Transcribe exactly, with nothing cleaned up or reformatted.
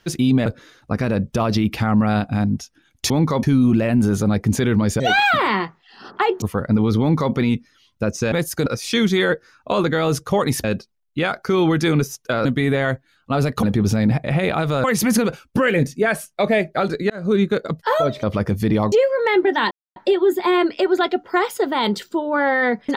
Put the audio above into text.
just email. Like I had a dodgy camera and two, two lenses, and I considered myself. Yeah, I. And there was one company that said, "It's going to shoot here." All the girls. Courtney said, "Yeah, cool. We're doing this. Uh, be there." And I was like, people saying, "Hey, I have a Courtney Smith's gonna be brilliant. Yes, okay. I'll do, yeah, who you got?" Oh, have like a video. Do you remember that? It was um, it was like a press event for